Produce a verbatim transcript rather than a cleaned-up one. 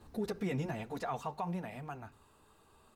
กูจะเปลี่ยนที่ไหนกูจะเอาเข้ากล้องที่ไหนให้มันอ่ะ